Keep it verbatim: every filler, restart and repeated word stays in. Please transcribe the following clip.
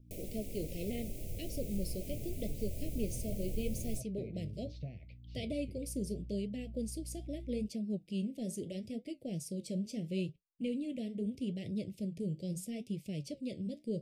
Theo kiểu Thái Lan, áp dụng một số cách thức đặt cược khác biệt so với game sai xi bộ bản gốc. Tại đây cũng sử dụng tới ba quân xúc xắc lắc lên trong hộp kín và dự đoán theo kết quả số chấm trả về. Nếu như đoán đúng thì bạn nhận phần thưởng, còn sai thì phải chấp nhận mất cược.